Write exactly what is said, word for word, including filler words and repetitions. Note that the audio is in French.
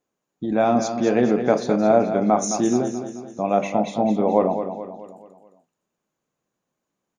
Il a inspiré le personnage de Marsile dans la chanson de Roland.